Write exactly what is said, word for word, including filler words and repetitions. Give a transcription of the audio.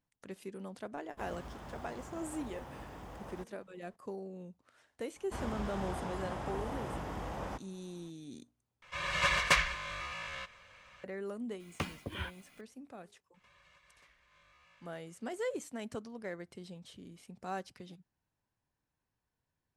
Prefiro não trabalhar. Ela que trabalha sozinha. Prefiro trabalhar com. Até esqueci o nome da moça, mas era polonesa. E. Era irlandês, mas também super simpático. Mas, mas é isso, né? Em todo lugar vai ter gente simpática, gente.